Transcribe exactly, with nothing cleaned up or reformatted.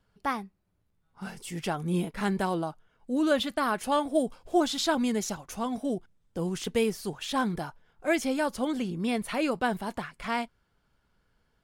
办。哎，局长，你也看到了，无论是大窗户或是上面的小窗户，都是被锁上的，而且要从里面才有办法打开。